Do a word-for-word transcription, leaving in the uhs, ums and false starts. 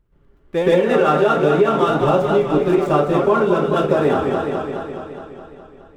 તેમણે રાજા દરિયા માલધાસની પુત્રી સાથે પણ લગ્ન કર્યા.